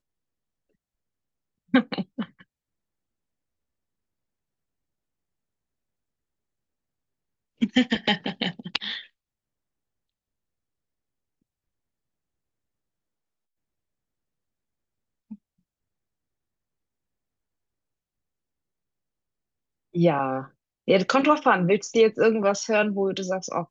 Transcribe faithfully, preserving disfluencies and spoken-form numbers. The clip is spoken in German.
Ja. Ja, das kommt drauf an. Willst du jetzt irgendwas hören, wo du sagst, oh